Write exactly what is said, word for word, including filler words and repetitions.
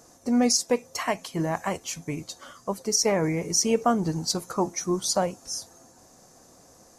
The most spectacular attribute of this area is the abundance of cultural sites.